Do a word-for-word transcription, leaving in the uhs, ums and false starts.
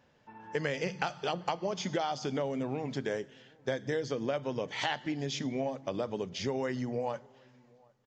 Amen. I, I want you guys to know in the room today that there's a level of happiness you want, a level of joy you want.